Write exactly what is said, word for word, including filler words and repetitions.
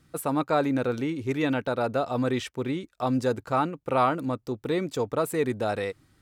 ಸಮಕಾಲೀನರಲ್ಲಿ ಹಿರಿಯ ನಟರಾದ ಅಮರೀಶ್ ಪುರಿ, ಅಮ್ಜದ್ ಖಾನ್, ಪ್ರಾಣ್ ಮತ್ತು ಪ್ರೇಮ್ ಚೋಪ್ರಾ ಸೇರಿದ್ದಾರೆ.